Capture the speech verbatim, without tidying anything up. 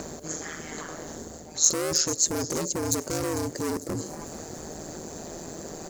Слушать, смотреть музыкальные клипы.